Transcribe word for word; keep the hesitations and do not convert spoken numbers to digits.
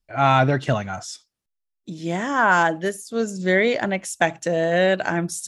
Uh, they're killing us. Yeah, this was very unexpected. I'm